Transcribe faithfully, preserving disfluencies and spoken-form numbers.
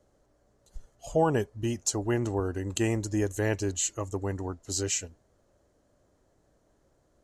"Hornet" beat to windward and gained the advantage of the windward position.